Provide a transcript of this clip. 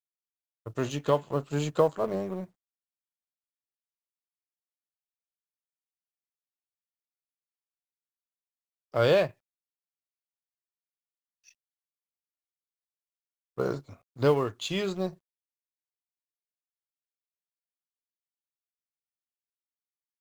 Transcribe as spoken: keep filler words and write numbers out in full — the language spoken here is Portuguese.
Vai prejudicar, vai prejudicar o Flamengo, né? Ah, é? Léo Ortiz, né?